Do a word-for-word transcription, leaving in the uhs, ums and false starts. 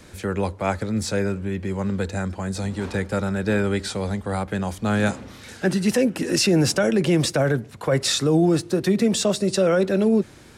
If you were to look back at it and say that we'd be winning by ten points, I think you would take that any day of the week. So I think we're happy enough now, yeah. And did you think, seeing the start of the game started quite slow, was the two teams sussing each other out? I know